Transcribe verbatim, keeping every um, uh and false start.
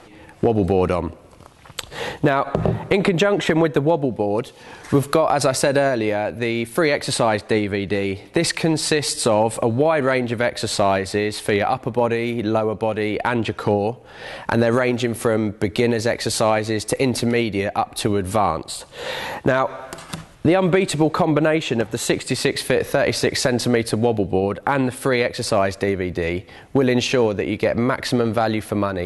wobble board on. Now, in conjunction with the wobble board, we've got, as I said earlier, the free exercise D V D. This consists of a wide range of exercises for your upper body, lower body and your core, and they're ranging from beginners exercises to intermediate up to advanced. Now, the unbeatable combination of the sixty-six fit thirty-six centimetre wobble board and the free exercise D V D will ensure that you get maximum value for money